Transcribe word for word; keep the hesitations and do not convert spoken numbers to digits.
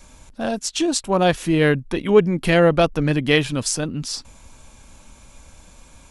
That's just what I feared, that you wouldn't care about the mitigation of sentence.